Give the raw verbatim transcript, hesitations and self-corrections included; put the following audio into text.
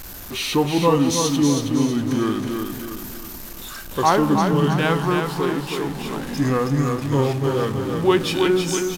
Shovel Knight is still really good. I've never played Shovel Knight. Yeah, no, man. Which is...